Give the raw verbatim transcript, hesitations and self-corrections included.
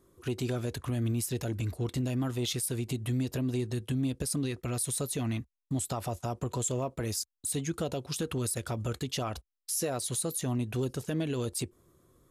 Kritikave të kryeministrit Albin Kurti ndaj marrëveshjes së vitit dy mijë e trembëdhjetë dhe dy mijë e pesëmbëdhjetë për asociacionin, Mustafa tha për Kosova Press se gjykata kushtetuese ka bërë të qartë se asociacioni duhet të themelohet si